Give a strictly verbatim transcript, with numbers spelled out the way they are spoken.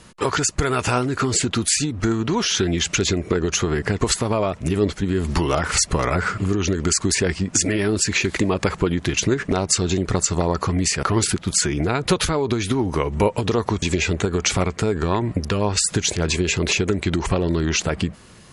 Okres prenatalny konstytucji był dłuższy niż przeciętnego człowieka. Powstawała niewątpliwie w bólach, w sporach, w różnych dyskusjach i zmieniających się klimatach politycznych. Na co dzień pracowała komisja konstytucyjna. To trwało dość długo, bo od roku dziewięćdziesiątego czwartego do stycznia dziewięćdziesiątego siódmego, kiedy uchwalono już taki